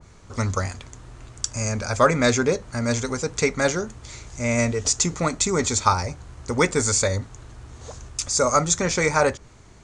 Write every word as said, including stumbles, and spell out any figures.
Workman brand. And I've already measured it. I measured it with a tape measure, and it's two point two inches high. The width is the same. So I'm just going to show you how to